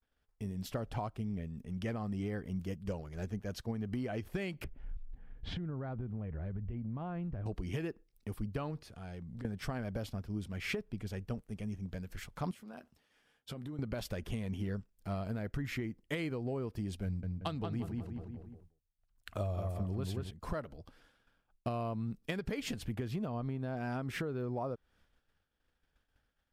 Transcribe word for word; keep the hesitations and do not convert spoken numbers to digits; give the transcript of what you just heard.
and, and start talking and, and get on the air and get going. And I think that's going to be, I think, sooner rather than later. I have a date in mind. I hope we hit it. If we don't, I'm going to try my best not to lose my shit because I don't think anything beneficial comes from that. So I'm doing the best I can here. Uh, and I appreciate, A, the loyalty has been, been unbelievable, unbelievable. Uh, uh, from the listeners. Listen. Incredible. Um, and the patience because, you know, I mean, uh, I'm sure there are a lot of